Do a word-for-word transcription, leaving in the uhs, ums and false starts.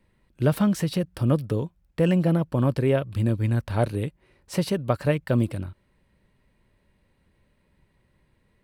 ᱞᱟᱯᱷᱟᱝ ᱥᱮᱪᱮᱫ ᱛᱷᱚᱱᱚᱛ ᱫᱚ ᱛᱮᱞᱮᱝᱜᱟᱱᱟ ᱯᱚᱱᱚᱛ ᱨᱮᱭᱟᱜ ᱵᱷᱤᱱᱟᱹ ᱵᱷᱤᱱᱟᱹ ᱛᱷᱟᱨ ᱨᱮ ᱥᱮᱪᱮᱫ ᱵᱟᱠᱷᱨᱟᱭ ᱠᱟᱹᱢᱤ ᱠᱟᱱᱟ ᱾